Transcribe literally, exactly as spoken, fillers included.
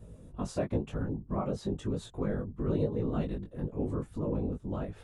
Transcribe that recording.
A second turn brought us into a square brilliantly lighted and overflowing with life.